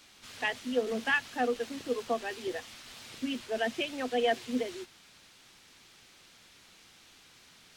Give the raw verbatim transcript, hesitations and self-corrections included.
Io lo taccaro che tutto lo so capire. Qui ve la segno che io a dire di